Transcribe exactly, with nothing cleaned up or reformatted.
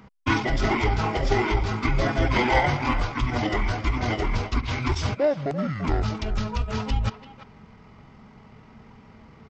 Mamma mia!